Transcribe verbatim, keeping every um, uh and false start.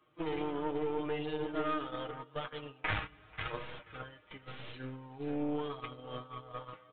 من الأربع وفاة الزوار